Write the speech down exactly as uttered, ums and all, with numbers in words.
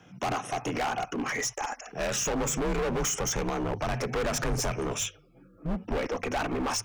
para fatigar a tu majestad. Eh, somos muy robustos, hermano, para que puedas cansarnos. No puedo quedarme más